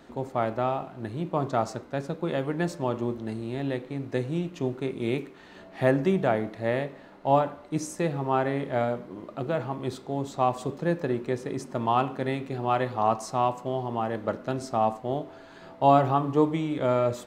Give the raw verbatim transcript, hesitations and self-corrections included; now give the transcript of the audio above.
को फ़ायदा नहीं पहुंचा सकता, ऐसा कोई एविडेंस मौजूद नहीं है। लेकिन दही चूँकि एक हेल्दी डाइट है और इससे हमारे अगर हम इसको साफ़ सुथरे तरीके से इस्तेमाल करें कि हमारे हाथ साफ़ हों, हमारे बर्तन साफ़ हों और हम जो भी